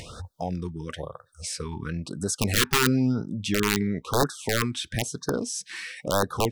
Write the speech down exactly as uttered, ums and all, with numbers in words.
on the water. So, and this can happen during cold front passages. Uh, cold